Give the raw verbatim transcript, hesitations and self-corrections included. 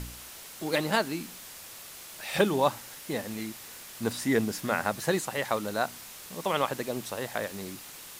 ويعني هذه حلوة يعني نفسيا نسمعها، بس هل هي صحيحة ولا لا؟ وطبعا واحد قال صحيحة يعني